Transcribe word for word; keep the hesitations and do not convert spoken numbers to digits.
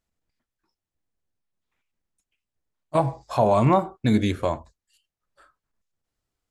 哦，好玩吗？那个地方？